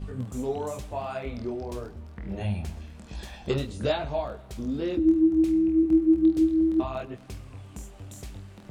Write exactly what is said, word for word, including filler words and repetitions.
glorify your name. And it's that hard. Live God